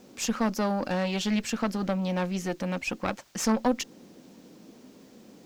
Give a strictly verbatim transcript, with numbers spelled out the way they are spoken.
przychodzą, jeżeli przychodzą do mnie na wizytę na przykład, są oczy